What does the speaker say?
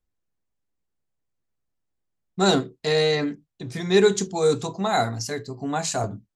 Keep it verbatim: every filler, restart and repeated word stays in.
Mano, é, primeiro, tipo, eu tô com uma arma, certo? Tô com um machado.